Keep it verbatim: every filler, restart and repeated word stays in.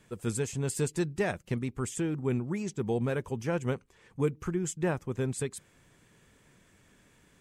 The physician-assisted death can be pursued when reasonable medical judgment would produce death within six